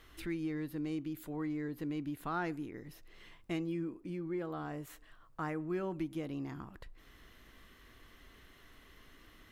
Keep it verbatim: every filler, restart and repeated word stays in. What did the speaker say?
three years, it may be four years, it may be five years. And you, you realize, I will be getting out.